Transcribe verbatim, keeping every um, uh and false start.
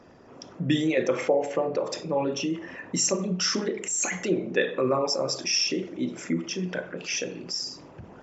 Being at the forefront of technology is something truly exciting that allows us to shape its future directions.